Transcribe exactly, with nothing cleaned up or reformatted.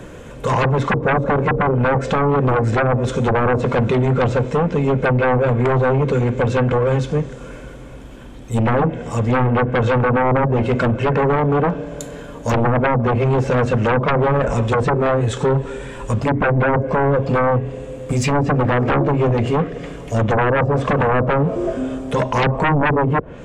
तो आप इसको पॉज करके पर नेक्स्ट टाइम या नेक्स्ट डे आप इसको दोबारा से कंटिन्यू कर सकते हैं। तो ये पेन ड्राइव अभी हो जाएगी, तो एट परसेंट होगा इसमें, ये नाइन, अब ये हंड्रेड परसेंट होने वाला है। देखिए कंप्लीट हो गया मेरा, और यहाँ पर आप देखेंगे इस तरह से लॉक आ गया है। अब जैसे मैं इसको अपनी पेन ड्राइव को अपने पीसी में से निकालता हूँ, तो ये देखिए, और दोबारा से इसको लगाता हूँ, तो आपको ये देखिए